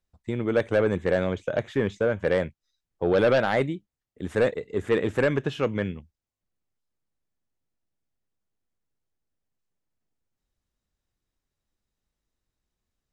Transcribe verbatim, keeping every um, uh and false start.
حاطينه بيقول لك لبن الفئران، هو مش اكشلي مش لبن فئران، هو لبن عادي. الفئران الفئر- الفئران بتشرب منه.